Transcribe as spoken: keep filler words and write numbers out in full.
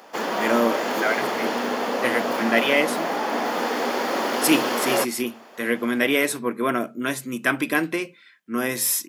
Pero la verdad es que te recomendaría eso. Sí, sí, sí, sí. Te recomendaría eso porque, bueno, no es ni tan picante, no es